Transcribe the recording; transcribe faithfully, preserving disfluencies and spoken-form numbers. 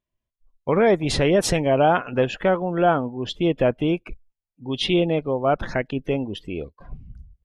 Horregatik saiatzen gara dauzkagun lan guztietatik gutxieneko bat jakiten guztiok.